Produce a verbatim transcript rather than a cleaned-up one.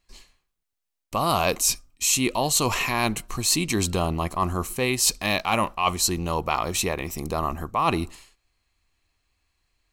But she also had procedures done, like on her face. I don't obviously know about if she had anything done on her body.